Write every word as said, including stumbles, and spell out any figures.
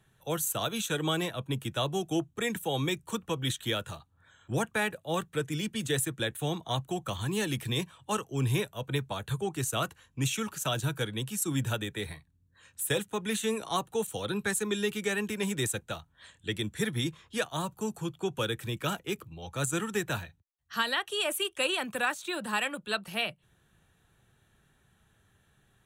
और सावी शर्मा ने अपनी किताबों को प्रिंट फॉर्म में खुद पब्लिश किया था। वॉटपैड और प्रतिलिपि जैसे प्लेटफॉर्म आपको कहानियां लिखने और उन्हें अपने पाठकों के साथ निःशुल्क साझा करने की सुविधा देते हैं। सेल्फ पब्लिशिंग आपको फौरन पैसे मिलने की गारंटी नहीं दे सकता, लेकिन फिर भी यह आपको खुद को परखने का एक मौका जरूर देता है। हालांकि ऐसी कई अंतर्राष्ट्रीय उदाहरण उपलब्ध है